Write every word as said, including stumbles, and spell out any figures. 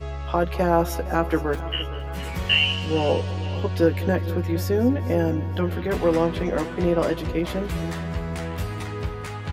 podcast afterward. We'll hope to connect with you soon, and don't forget we're launching our prenatal education